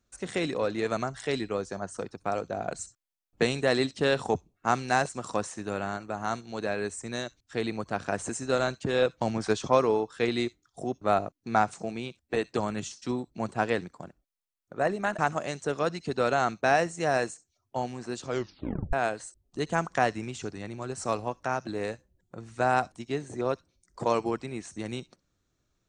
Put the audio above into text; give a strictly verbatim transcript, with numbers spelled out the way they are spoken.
که خیلی عالیه و من خیلی راضیم از سایت فرادرس، به این دلیل که خب هم نظم خاصی دارن و هم مدرسین خیلی متخصصی دارن که آموزش ها رو خیلی خوب و مفهومی به دانشجو منتقل میکنه. ولی من تنها انتقادی که دارم بعضی از آموزش های درس یکم قدیمی شده، یعنی مال سالها قبله و دیگه زیاد کاربردی نیست. یعنی